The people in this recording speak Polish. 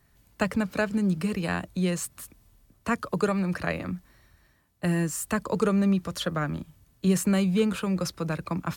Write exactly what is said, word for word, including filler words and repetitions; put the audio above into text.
Tak naprawdę Nigeria jest tak ogromnym krajem, z tak ogromnymi potrzebami. Jest największą gospodarką Afryki.